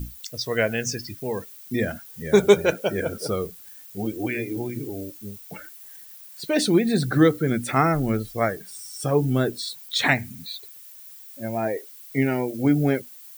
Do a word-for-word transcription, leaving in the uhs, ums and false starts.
That's why I got an N sixty-four. Yeah, yeah, yeah, yeah. So we, we, we, we, especially we just grew up in a time where it's like so much changed. And like, you know, we went